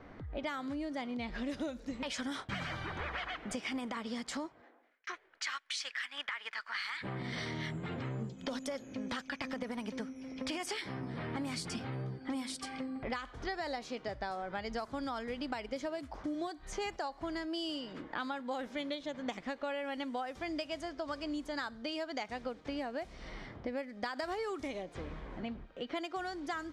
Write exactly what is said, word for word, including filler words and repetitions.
এটা আমিও জানি না এখনো অবধি। এই শোনো, যেখানে দাঁড়িয়ে আছো চুপচাপ সেখানেই দাঁড়িয়ে থাকো, হ্যাঁ? দরজায় ধাক্কা টাক্কা দেবে না কিন্তু, ঠিক আছে? আমি আসছি আমি আসছি রাত্রেবেলা, সেটা তাও মানে যখন অলরেডি বাড়িতে সবাই ঘুমোচ্ছে তখন আমি আমার বয়ফ্রেন্ডের সাথে দেখা করার, মানে বয়ফ্রেন্ড ডেকেছে তোমাকে নিচে নামতেই হবে, দেখা করতেই হবে। তো এবার দাদা ভাইও উঠে গেছে, মানে এখানে কোনো জান